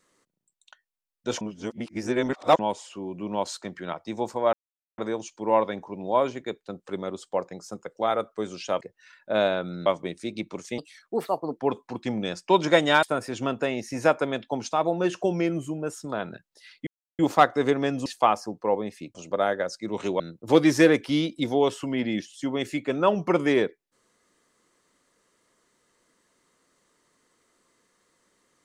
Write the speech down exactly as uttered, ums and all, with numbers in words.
das do nosso, do nosso campeonato. E vou falar deles por ordem cronológica, portanto, primeiro o Sporting Santa Clara, depois o Chaves, um, o Benfica e, por fim, o Futebol do Porto Portimonense. Todos ganharam, as distâncias mantêm-se exatamente como estavam, mas com menos uma semana. E o facto de haver menos um fácil para o Benfica. Os Braga a seguir o Rio Ave. Vou dizer aqui e vou assumir isto. Se o Benfica não perder